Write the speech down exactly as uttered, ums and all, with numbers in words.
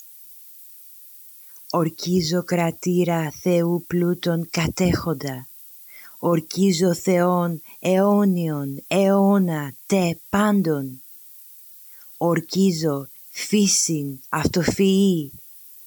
Ορκίζω κρατήρα Θεού πλούτων κατέχοντα, ορκίζω Θεών αιώνιον αιώνα τε πάντων, ορκίζω φύσιν αυτοφυή